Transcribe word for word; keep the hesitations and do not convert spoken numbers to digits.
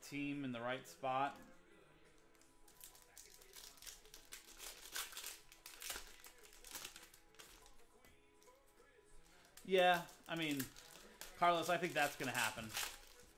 team in the right spot. Yeah, I mean, Carlos, I think that's going to happen.